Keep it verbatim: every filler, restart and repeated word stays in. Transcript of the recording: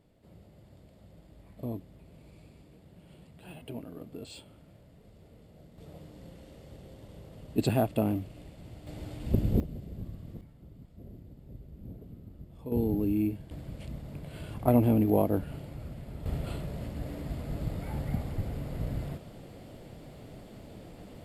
Oh, God, I don't want to rub this. It's a half dime. Holy. I don't have any water.